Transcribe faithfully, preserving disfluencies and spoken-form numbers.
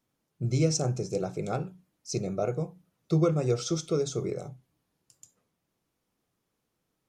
Días antes de la final, sin embargo, tuvo el mayor susto de su vida.